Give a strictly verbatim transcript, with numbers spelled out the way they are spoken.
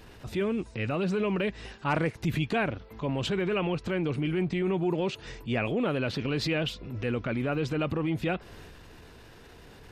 Edades del Hombre a rectificar como sede de la muestra en dos mil veintiuno Burgos y alguna de las iglesias de localidades de la provincia